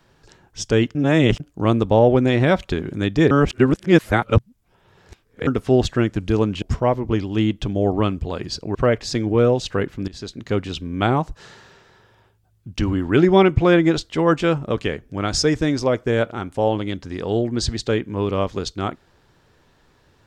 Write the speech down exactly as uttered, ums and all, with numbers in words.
State and A run the ball when they have to, and they did. The full strength of Dillon probably lead to more run plays. We're practicing well, straight from the assistant coach's mouth. Do we really want to play against Georgia? Okay, when I say things like that, I'm falling into the old Mississippi State mode off. Let's not